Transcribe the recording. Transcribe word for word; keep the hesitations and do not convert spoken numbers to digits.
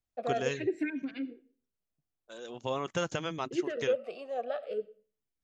طب دي حاجه كليه. صعبه قوي. آه، فانا قلت لها تمام، ما ايه عنديش ده مشكله. بجد، ايه ده، لا.